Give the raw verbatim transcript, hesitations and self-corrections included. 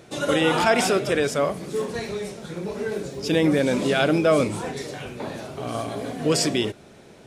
우리 카리스 호텔에서 진행되는 이 아름다운 어, 모습이